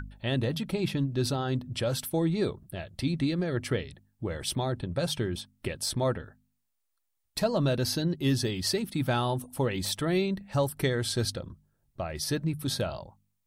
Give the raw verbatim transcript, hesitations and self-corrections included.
and education designed just for you at T D Ameritrade, where smart investors get smarter. Telemedicine is a safety valve for a strained healthcare system by Sidney Fussell.